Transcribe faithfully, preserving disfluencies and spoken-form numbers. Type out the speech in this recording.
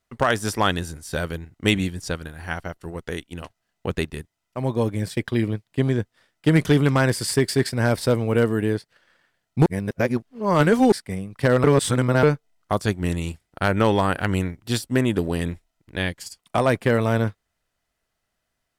Surprised this line isn't seven, maybe even seven and a half after what they, you know, what they did. I'm gonna go against say Cleveland. Give me the, give me Cleveland minus a six, six and a half, seven, whatever it is. And that on this game, Carolina. I'll take Minnie. I have no line. I mean, just Minnie to win. Next, I like Carolina.